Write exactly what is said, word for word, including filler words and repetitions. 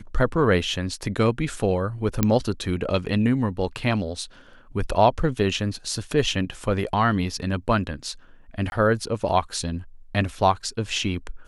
preparations to go before with a multitude of innumerable camels, with all provisions sufficient for the armies in abundance, and herds of oxen, and flocks of sheep,